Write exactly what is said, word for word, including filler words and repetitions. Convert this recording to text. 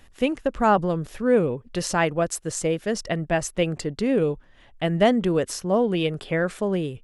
Think the problem through, decide what's the safest and best thing to do, and then do it slowly and carefully.